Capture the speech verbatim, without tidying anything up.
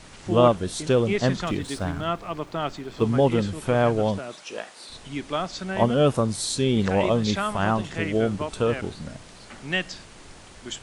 Love is still an empty sound, the modern fair one jest, on earth unseen or only found to warm the turtle's nest.